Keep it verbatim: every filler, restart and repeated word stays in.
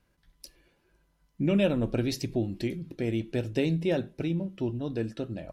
Non erano previsti punti per i perdenti al primo turno del torneo.